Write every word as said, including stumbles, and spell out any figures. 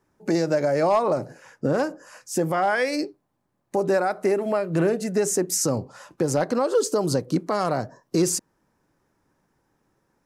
da gaiola, né, você vai, poderá ter uma grande decepção. Apesar que nós não estamos aqui para esse